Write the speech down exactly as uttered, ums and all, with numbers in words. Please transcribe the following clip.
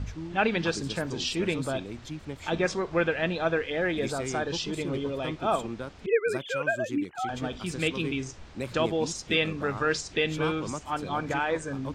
not even just in terms of shooting, but I guess were, were there any other areas outside of shooting where you were like, oh, he really should have, and like he's making these double spin, reverse spin moves on, on guys, and